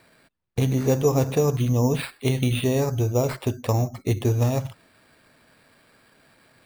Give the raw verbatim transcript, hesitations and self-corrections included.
Et les adorateurs d'Inos érigèrent de vastes temples et devinrent